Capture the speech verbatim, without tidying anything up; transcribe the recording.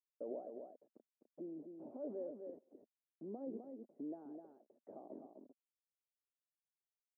The what? The harvest might not come.